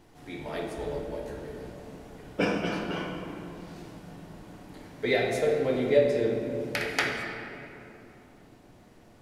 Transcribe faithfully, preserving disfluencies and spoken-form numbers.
be mindful of what you're doing. But yeah, so when you get to